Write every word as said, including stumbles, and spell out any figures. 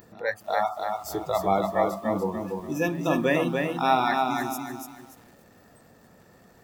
prestar seu trabalho para o Fizemos também a